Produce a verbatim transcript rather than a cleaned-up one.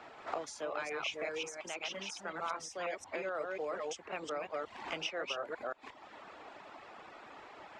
Also, Irish Ferries connections from Rosslare Europort to Pembroke and Cherbourg.